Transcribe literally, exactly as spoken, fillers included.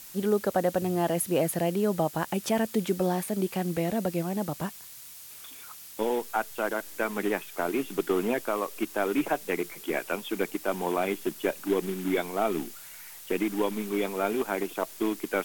Dulu kepada pendengar S B S Radio, Bapak, acara tujuh belasan di Canberra bagaimana, Bapak? Oh, acara kita meriah sekali. Sebetulnya kalau kita lihat dari kegiatan, sudah kita mulai sejak dua minggu yang lalu. Jadi dua minggu yang lalu, hari Sabtu kita